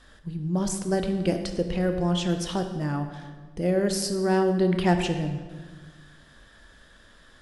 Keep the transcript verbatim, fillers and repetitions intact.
We must let him get to the Père Blanchard's hut now. There surround and capture him.